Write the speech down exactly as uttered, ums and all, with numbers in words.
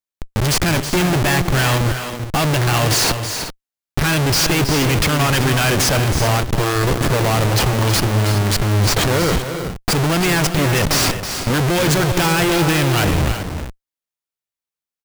just kind of in the background of the house, kind of the staple you can turn on every night at seven o'clock for, for a lot of us, for most of us. Sure. So let me ask you this. Your boys are dialed in right now.